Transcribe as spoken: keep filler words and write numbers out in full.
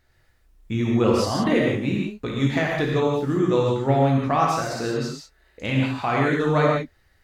You will someday, maybe, but you have to go through those growing processes and hire the right